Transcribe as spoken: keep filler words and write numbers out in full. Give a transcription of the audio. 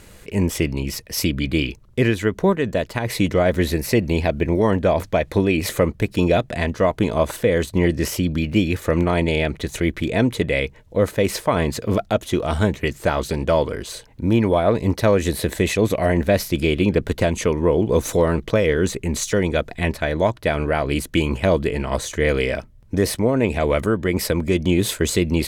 in Sydney's C B D. It is reported that taxi drivers in Sydney have been warned off by police from picking up and dropping off fares near the C B D from nine a.m. to three p.m. today, or face fines of up to one hundred thousand dollars. Meanwhile, intelligence officials are investigating the potential role of foreign players in stirring up anti-lockdown rallies being held in Australia. This morning, however, brings some good news for Sydney's